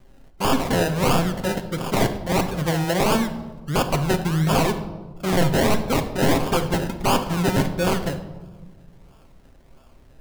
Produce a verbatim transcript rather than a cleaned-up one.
Oswald Run takes the crosswalk as a long, rapid-looking route, and the Boston Force has been approximately circle.